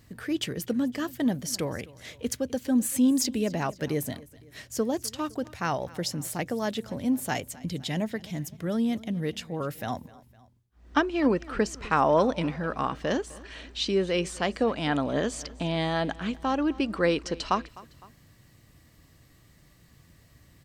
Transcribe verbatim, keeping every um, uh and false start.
The creature is the MacGuffin of the story. It's what the film seems to be about but isn't. So let's talk with Powell for some psychological insights into Jennifer Kent's brilliant and rich horror film. I'm here with Chris Powell in her office. She is a psychoanalyst, and I thought it would be great to talk